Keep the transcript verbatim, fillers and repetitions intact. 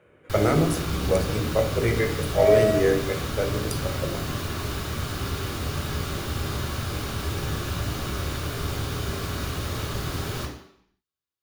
Bananas was incorporated the following year by the Prime Minister of Panama.